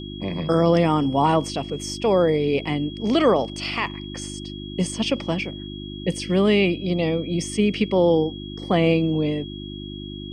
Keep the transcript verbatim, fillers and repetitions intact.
mm-hmm. early on wild stuff with story and literal text is such a pleasure. It's really, you know, you see people playing with